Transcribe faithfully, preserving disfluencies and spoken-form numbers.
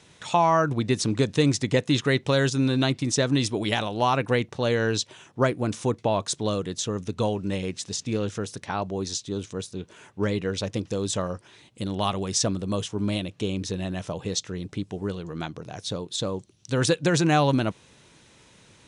hard. We did some good things to get these great players in the nineteen seventies, but we had a lot of great players right when football exploded, sort of the golden age, the Steelers versus the Cowboys, the Steelers versus the Raiders. I think those are, in a lot of ways, some of the most romantic games in N F L history, and people really remember that. So so there's a, there's an element of